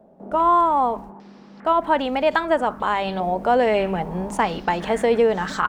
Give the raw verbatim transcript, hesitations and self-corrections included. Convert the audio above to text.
ก็ก็พอดีไม่ได้ตั้งใจจะไปเนอะก็เลยเหมือนใส่ไปแค่เสื้อยืดนะคะ